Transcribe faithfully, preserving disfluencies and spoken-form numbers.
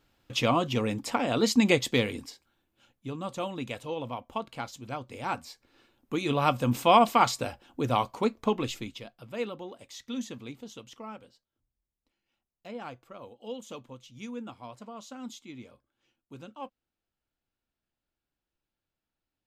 Charge your entire listening experience. You'll not only get all of our podcasts without the ads, but you'll have them far faster with our Quick Publish feature, available exclusively for subscribers. A I Pro also puts you in the heart of our sound studio with an op-